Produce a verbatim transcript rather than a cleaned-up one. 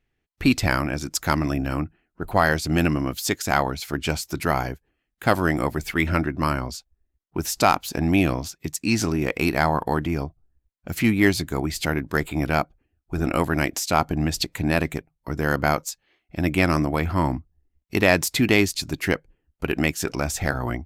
P-Town, as it's commonly known, requires a minimum of six hours for just the drive, covering over three hundred miles. With stops and meals, it's easily an eight-hour ordeal. A few years ago, we started breaking it up, with an overnight stop in Mystic, Connecticut, or thereabouts, and again on the way home. It adds two days to the trip, but it makes it less harrowing.